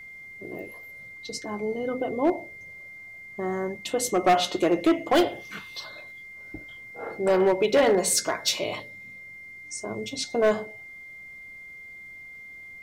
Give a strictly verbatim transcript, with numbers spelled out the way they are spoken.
No, just add a little bit more and twist my brush to get a good point. And then we'll be doing this scratch here. So I'm just going to